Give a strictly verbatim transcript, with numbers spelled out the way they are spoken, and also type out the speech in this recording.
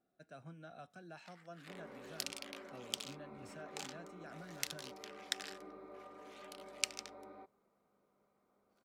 أتهن أقل حظا من الرجال أو من النساء اللاتي يعملن خارج